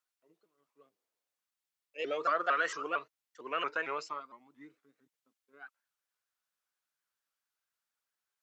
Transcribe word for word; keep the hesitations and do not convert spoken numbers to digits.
لو تعرض عليا شغلانه شغلانه تانية مثلا ابقى مدير في حته بتاع